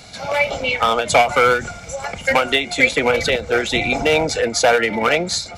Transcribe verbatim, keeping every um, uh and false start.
Um, it's offered Monday, Tuesday, Wednesday, and Thursday evenings and Saturday mornings.